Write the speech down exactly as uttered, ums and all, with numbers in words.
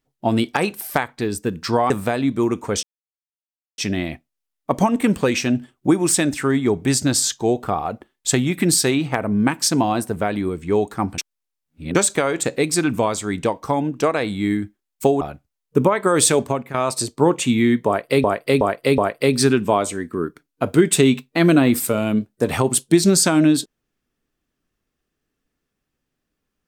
on the eight factors that drive the Value Builder questionnaire. Upon completion, we will send through your business scorecard so you can see how to maximize the value of your company. Just go to exit advisory dot com dot a u forward. The Buy, Grow, Sell podcast is brought to you by, Egg, by, Egg, by, Egg, by Exit Advisory Group, a boutique M and A firm that helps business owners